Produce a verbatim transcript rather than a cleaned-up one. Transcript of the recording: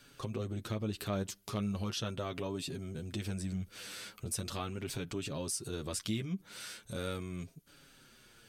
Kommt auch über die Körperlichkeit, kann Holstein da, glaube ich, im, im defensiven und zentralen Mittelfeld durchaus äh, was geben. Ähm,